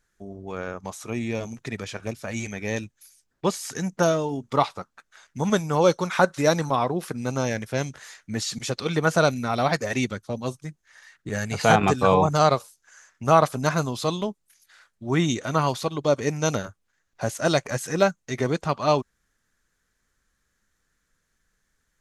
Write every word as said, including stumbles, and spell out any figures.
ومصريه، ممكن يبقى شغال في اي مجال. بص انت وبراحتك. المهم ان هو يكون حد يعني معروف، ان انا يعني فاهم. مش مش هتقول لي مثلا على واحد قريبك، فاهم قصدي؟ يعني حد افهمك اللي هو اه. نعرف نعرف ان احنا نوصل له. وانا هوصل له بقى بان انا هسألك اسئله اجابتها باه